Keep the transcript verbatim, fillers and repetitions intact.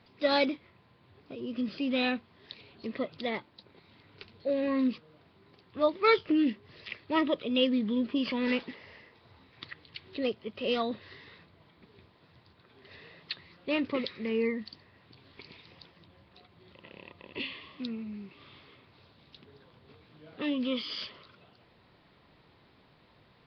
stud that you can see there, and put that orange. Well, first we want to put the navy blue piece on it to make the tail. Then put it there. Hmm. And just